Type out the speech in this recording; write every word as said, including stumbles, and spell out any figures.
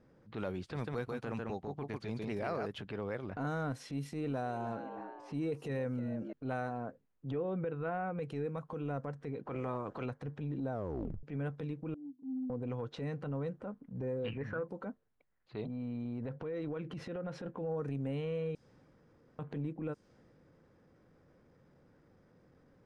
¿Tú la viste? ¿Me puedes contar un poco? Porque estoy intrigado, de hecho quiero verla. Ah, sí, sí, la, sí, es que mm, la, yo en verdad me quedé más con la parte, que- con la, con las tres peli- las primeras películas como de los ochenta noventa de, de esa Ujú. época, ¿Sí? y después igual quisieron hacer como remake, más películas